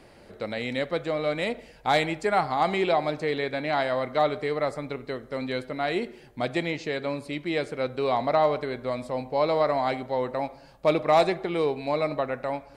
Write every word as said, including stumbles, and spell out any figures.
ఈ నేపథ్యంలోనే ఆయన ఇచ్చిన హామీలు అమలు చేయలేదని ఆయా వర్గాలు తీవ్ర అసంతృప్తి వ్యక్తం చేస్తున్నాయి. మద్య నిషేధం, సిపిఎస్ రద్దు, అమరావతి విధ్వంసం, పోలవరం ఆగిపోవటం, పలు ప్రాజెక్టులు మూలన పడటం,